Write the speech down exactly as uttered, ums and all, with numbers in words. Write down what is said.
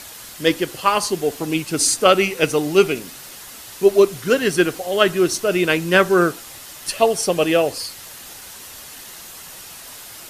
make it possible for me to study as a living. But what good is it if all I do is study and I never tell somebody else?